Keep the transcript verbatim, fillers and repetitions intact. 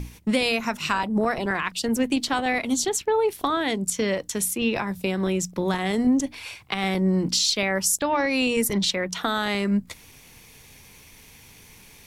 they have had more interactions with each other. And it's just really fun to, to see our families blend and share stories and share time.